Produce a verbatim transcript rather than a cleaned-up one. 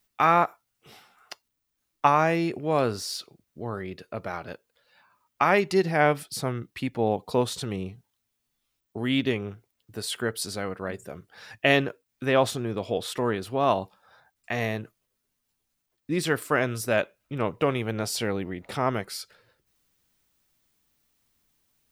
Uh, I was worried about it. I did have some people close to me reading the scripts as I would write them, and they also knew the whole story as well. And these are friends that, you know, don't even necessarily read comics.